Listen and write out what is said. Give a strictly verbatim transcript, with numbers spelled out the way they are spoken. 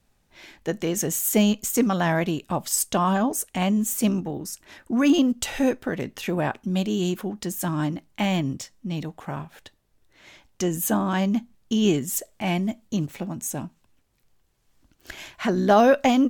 that there's a similarity of styles and symbols reinterpreted throughout medieval design and needlecraft. Design is an influencer. Hello and